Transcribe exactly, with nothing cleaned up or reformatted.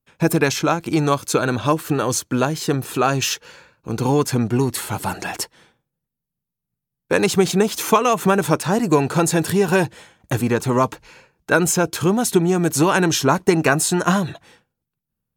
hätte der Schlag ihn noch zu einem Haufen aus bleichem Fleisch und rotem Blut verwandelt. »Wenn ich mich nicht voll auf meine Verteidigung konzentriere«, erwiderte Rob, »dann zertrümmerst du mir mit so einem Schlag den ganzen Arm.«